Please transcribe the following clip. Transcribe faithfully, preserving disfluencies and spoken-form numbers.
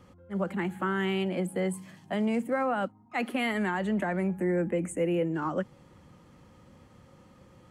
And what can I find? Is this a new throw up? I can't imagine driving through a big city and not look